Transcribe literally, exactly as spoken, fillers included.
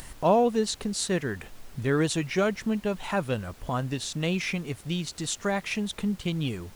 All this considered, there is a judgment of heaven upon this nation if these distractions continue.